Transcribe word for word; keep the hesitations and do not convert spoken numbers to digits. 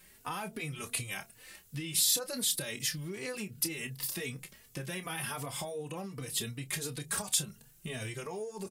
I've been looking at, the southern states really did think that they might have a hold on Britain because of the cotton. You know, you got all the